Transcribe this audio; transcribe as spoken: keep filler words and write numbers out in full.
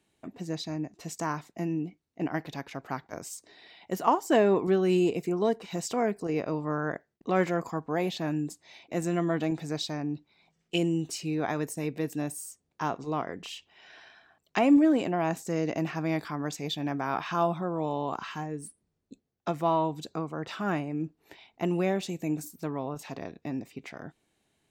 position to staff in an architecture practice. It's also really, if you look historically over larger corporations, is an emerging position into, I would say, business at large. I'm really interested in having a conversation about how her role has evolved over time and where she thinks the role is headed in the future.